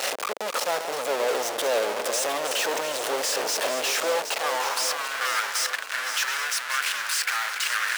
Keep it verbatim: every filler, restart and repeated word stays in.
Purple Clapham Villa is gay with the sound of children's voices and the shrill cows. Joyous barking of Sky Terror.